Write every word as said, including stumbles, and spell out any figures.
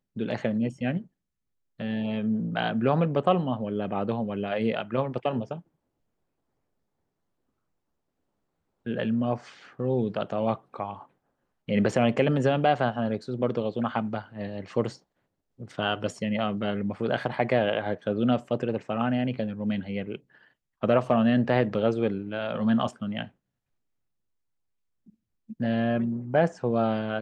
دول اخر الناس يعني. آم، قبلهم البطالمه ولا بعدهم ولا ايه؟ قبلهم البطالمه صح. المفروض اتوقع يعني، بس لو هنتكلم من زمان بقى فاحنا الهكسوس برضو غزونا حبه، آه، الفرس. فبس يعني اه بقى المفروض اخر حاجه غزونا في فتره الفراعنه يعني كان الرومان. هي الحضاره الفرعونيه انتهت بغزو الرومان اصلا يعني. آه، بس هو